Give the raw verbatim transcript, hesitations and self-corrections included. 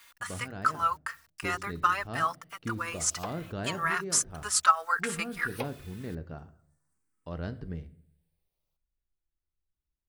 A thick cloak, gathered by a belt at the waist, enwraps the stalwart figure. जगह ढूंढने लगा और अंत में